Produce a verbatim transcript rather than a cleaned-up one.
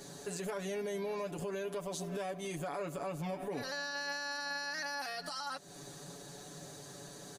الزفاف هنا ميمون دخول القفص الذهبي فألف ألف مبروك.